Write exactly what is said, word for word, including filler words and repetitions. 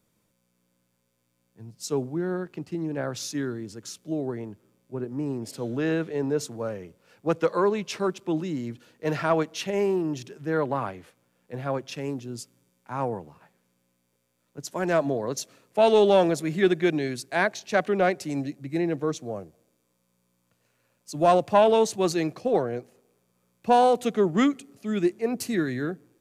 And so we're continuing our series exploring what it means to live in this way, what the early church believed and how it changed their life and how it changes our life. Let's find out more. Let's follow along as we hear the good news. Acts chapter nineteen, beginning in verse one. So while Apollos was in Corinth, Paul took a route through the interior